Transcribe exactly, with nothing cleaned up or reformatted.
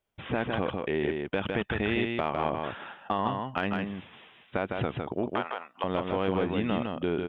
massacre est perpétré par un Einsatzgruppe dans la forêt voisine de